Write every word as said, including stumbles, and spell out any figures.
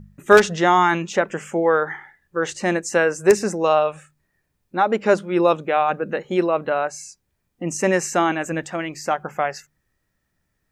First John chapter four, verse ten, it says, "This is love, not because we loved God, but that He loved us and sent His Son as an atoning sacrifice."